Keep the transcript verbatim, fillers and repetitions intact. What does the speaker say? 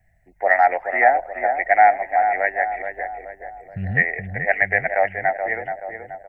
por analogía, se aplican a la normativa ya que vaya, especialmente en mercados financieros,